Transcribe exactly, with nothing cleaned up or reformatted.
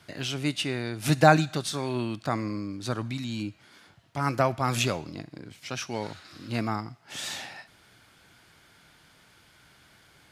że wiecie, wydali to, co tam zarobili, Pan dał, Pan wziął, nie? Przeszło, nie ma.